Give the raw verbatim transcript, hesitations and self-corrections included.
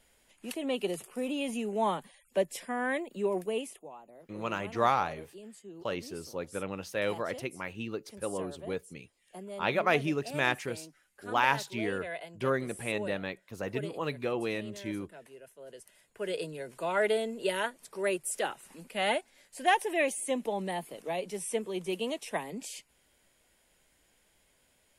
You can make it as pretty as you want, but turn your wastewater. When I drive places like that I'm going to stay over, I take my Helix pillows with me. I got my Helix mattress last year during the pandemic because I didn't want to go into... Look how beautiful it is. Put it in your garden. Yeah, it's great stuff. Okay? So that's a very simple method, right? Just simply digging a trench.